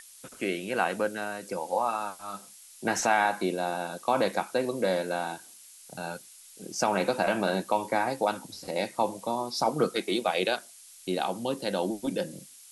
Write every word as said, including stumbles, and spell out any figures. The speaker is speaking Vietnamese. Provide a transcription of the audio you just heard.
chuyện với lại bên uh, chỗ uh, NASA thì là có đề cập tới vấn đề là uh, sau này có thể mà con cái của anh cũng sẽ không có sống được hay kiểu vậy đó, thì là ông mới thay đổi quyết định.